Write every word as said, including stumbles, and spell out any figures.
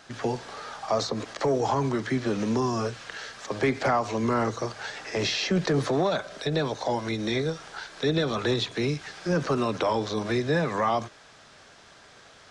People are some poor, hungry people in the mud for big, powerful America and shoot them for what? They never called me nigger. They never lynched me. They never put no dogs on me. They never robbed.